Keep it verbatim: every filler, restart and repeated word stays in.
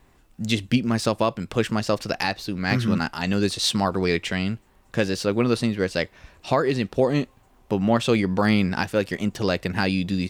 just beat myself up and push myself to the absolute max mm-hmm. when I, I know there's a smarter way to train. Because it's like one of those things where it's like heart is important, but more so your brain. I feel like your intellect and how you do these